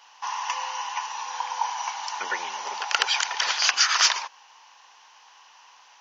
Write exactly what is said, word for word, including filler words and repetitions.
I'm bringing it a little bit closer to the cutscene.